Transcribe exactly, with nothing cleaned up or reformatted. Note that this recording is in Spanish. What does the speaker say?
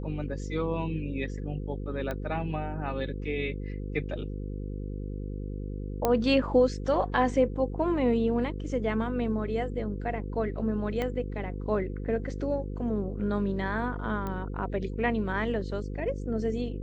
recomendación y decirme un poco de la trama, a ver qué, qué tal. Oye, justo hace poco me vi una que se llama Memorias de un Caracol o Memorias de Caracol. Creo que estuvo como nominada a, a película animada en los Oscars. No sé si